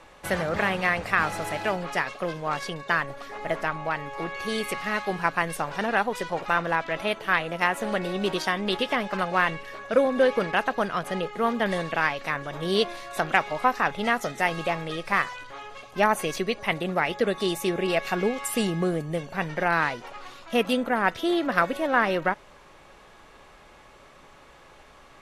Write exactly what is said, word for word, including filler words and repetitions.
เสนอรายงานข่าวสดสายตรงจากกรุงวอชิงตันประจำวันพุธที่สิบห้ากุมภาพันธ์สองพันห้าร้อยหกสิบหกตามเวลาประเทศไทยนะคะซึ่งวันนี้มีดิฉันนิติการกำลังวันร่วมด้วยคุณรัตพลอ่อนสนิทร่วมดำเนินรายการวันนี้สำหรับหัวข้อข่าวที่น่าสนใจมีดังนี้ค่ะยอดเสียชีวิตแผ่นดินไหวตุรกีซีเรียทะลุ สี่หมื่นหนึ่งพัน รายเหตุยิงกราดที่มหาวิทยาลัยรัฐ